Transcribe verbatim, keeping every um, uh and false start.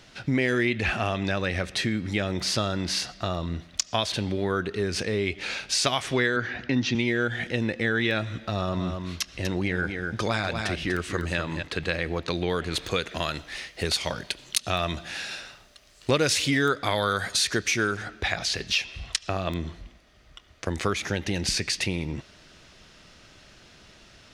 married. Um, now they have two young sons. Um, Austin Ward is a software engineer in the area, um, and we are, we are glad, glad to hear, to from, hear him from him today what the Lord has put on his heart. Um, let us hear our scripture passage um, from First Corinthians sixteen.